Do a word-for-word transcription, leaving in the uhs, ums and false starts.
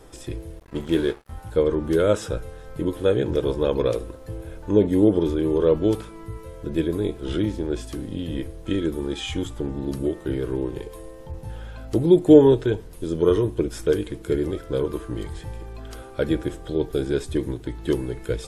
Мигеля Каврубиаса необыкновенно разнообразна. Многие образы его работ наделены жизненностью и переданы с чувством глубокой иронии. В углу комнаты изображен представитель коренных народов Мексики, одетый в плотно застегнутый темный костюм